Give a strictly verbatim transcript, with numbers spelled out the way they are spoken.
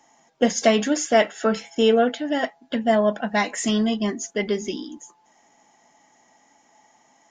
The stage was set for Thilo to develop a vaccine against the disease.